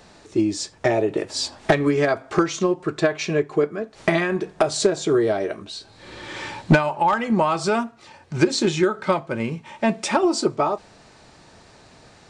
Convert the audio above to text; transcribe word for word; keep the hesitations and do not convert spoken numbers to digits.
these additives. And we have personal protection equipment and accessory items. Now, Arnie Mazza, this is your company, and tell us about